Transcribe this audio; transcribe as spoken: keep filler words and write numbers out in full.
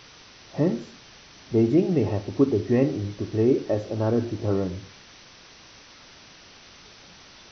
Hence, Beijing may have to put the yuan into play as another deterrent.